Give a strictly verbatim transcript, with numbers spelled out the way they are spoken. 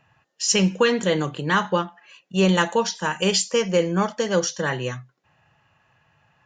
Se encuentra en Okinawa y en la costa este del norte de Australia.